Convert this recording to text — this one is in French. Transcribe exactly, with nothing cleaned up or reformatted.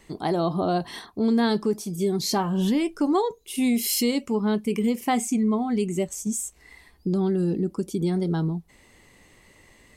Alors, euh, on a un quotidien chargé. Comment tu fais pour intégrer facilement l'exercice dans le, le quotidien des mamans ?